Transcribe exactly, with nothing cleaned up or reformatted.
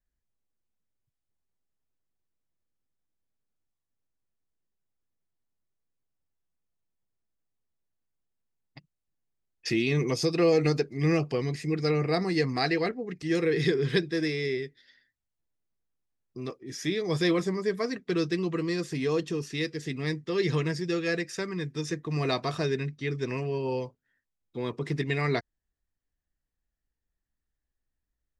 Sí, nosotros no, te- no nos podemos eximir de los ramos y es mal igual, pues, porque yo re- de repente de... No, sí, o sea, igual se me hace fácil, pero tengo promedio seis ocho siete seis nueve en todo y aún así tengo que dar examen, entonces como la paja de tener que ir de nuevo, como después que terminaron las...